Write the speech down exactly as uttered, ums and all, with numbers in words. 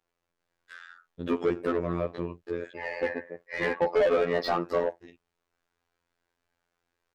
どこ行ったのかなと思って。北海道にはちゃんと